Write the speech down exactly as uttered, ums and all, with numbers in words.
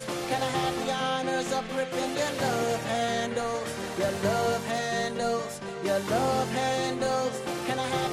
Can I have the honors of ripping your love handles, your love handles, your love handles? Can I have